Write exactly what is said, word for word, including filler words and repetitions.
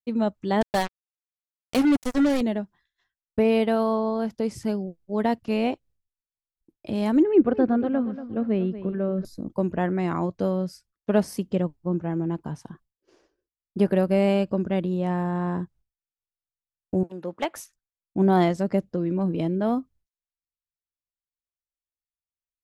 muchísima plata, es muchísimo dinero, pero estoy segura que eh, a mí no me importa tanto los, los vehículos, o comprarme autos, pero sí quiero comprarme una casa. Yo creo que compraría un dúplex, uno de esos que estuvimos viendo.